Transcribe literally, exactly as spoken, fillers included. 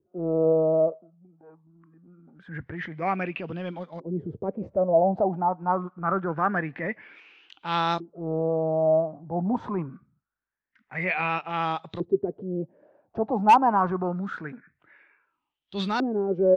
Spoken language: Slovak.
uh, myslím, že prišli do Ameriky, alebo neviem, on, oni sú z Pakistanu, ale on sa už na, na, narodil v Amerike a uh, bol muslim. A, je, a, a proste taký, čo to znamená, že bol muslim? To znamená, že